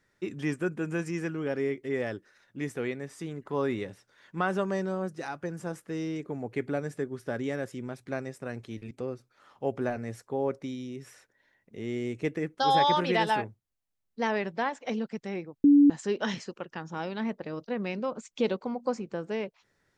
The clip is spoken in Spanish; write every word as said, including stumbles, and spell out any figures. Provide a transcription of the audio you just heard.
Y listo, entonces sí es el lugar i- ideal. Listo, vienes cinco días. Más o menos, ¿ya pensaste como qué planes te gustarían? Así más planes tranquilitos o planes cotis. Eh, ¿qué te, o sea, ¿qué No, mira, prefieres la, tú? la verdad es, es lo que te digo. Ya estoy ay, súper cansada de un ajetreo tremendo. Quiero como cositas de